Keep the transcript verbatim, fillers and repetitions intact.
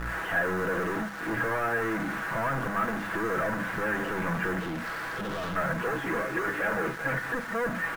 K, whatever it is. If I find the money to do it, I'm very keen on drinking. I don't know. Of course you are. You're a cowboy.